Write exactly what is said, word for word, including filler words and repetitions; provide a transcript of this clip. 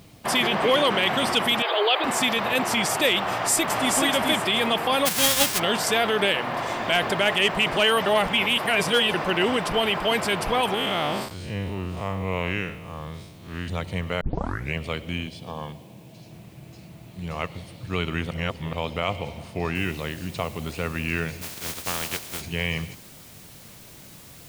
Seeded Boilermakers defeated eleven-seeded N C State sixty-three to fifty in the Final Four opener Saturday. Back-to-back A P player of the Purdue with twenty points and twelve. Yeah, uh, yeah. Uh, the reason I came back for games like these, um, you know, I, really the reason I came out from college basketball for four years. Like we talk about this every year, and to finally get to this game.